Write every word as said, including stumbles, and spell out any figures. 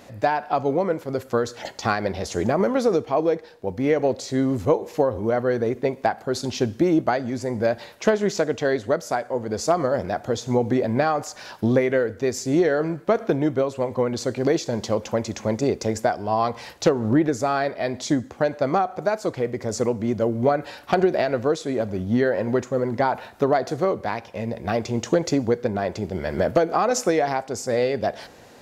that of a woman for the first time in history. Now, members of the public will be able to vote for whoever they think that person should be by using the Treasury Secretary's website over the summer, and that person will be announced later this year. But the new bills won't go into circulation until twenty twenty. It takes that long to redesign and to print them up, but that's okay because it'll be the one hundredth anniversary of the year in which women got the right to vote back in nineteen twenty with the nineteenth Amendment. But honestly, I have to say that